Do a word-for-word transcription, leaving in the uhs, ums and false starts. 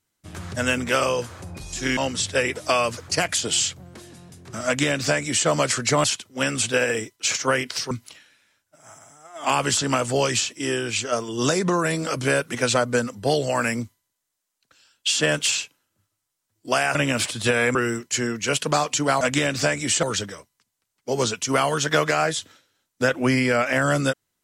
and then go to the home state of Texas. Uh, again, thank you so much for joining us Wednesday straight through. Uh, obviously, my voice is uh, laboring a bit because I've been bullhorning since laughing us today through to just about two hours. Again, thank you so hours ago. What was it, two hours ago, guys, that we, uh, Aaron, that